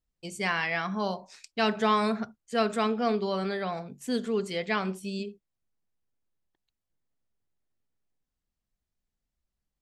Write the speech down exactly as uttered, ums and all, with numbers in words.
一下，然后要装要装更多的那种自助结账机。